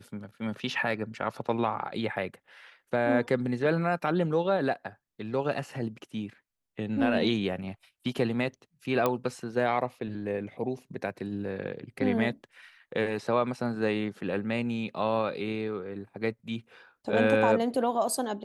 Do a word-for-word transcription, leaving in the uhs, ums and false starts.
ف ف ما فيش حاجة، مش عارف أطلّع أي حاجة. إمم. فكان بالنسبة لي إن أنا أتعلّم لغة لأ، اللغة أسهل بكتير، إن أنا إمم. إيه، يعني في كلمات في الأول بس إزاي أعرف ال الحروف بتاعة ال إمم. الكلمات، آآ سواء مثلًا زي في الألماني آه، إيه، الحاجات دي. طَب أنت آآ اتعلّمت لغة أصلًا قبل